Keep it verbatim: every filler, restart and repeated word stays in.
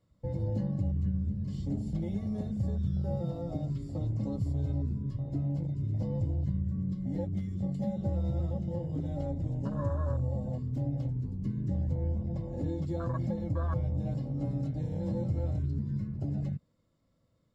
شوفني مثل الطفل يبي الكلام ولا قواه، الجرح بعده من دمل